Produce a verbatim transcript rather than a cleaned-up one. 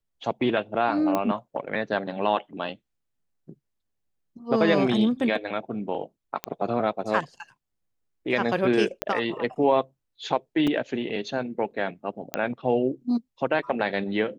ช้อปปี้ลาซาด้าอืมของเราแล้วเนาะผมเลยไม่แน่ใจมันยังรอดอยู่ไหมเออแล้วก็ยังมีอันนี้มันเป็นอีกอันหนึ่งนะคุณโบอ่ะขอขอโทษครับขอโทษค่ะค่ะอีกอันหนึ่งคือค่ะขอโทษทีต่อไอไอต่อค่ะพวก Shopee Affiliation โปรแกรมครับผมอันนั้นเขาอืมเขาได้กำไรกันเยอะ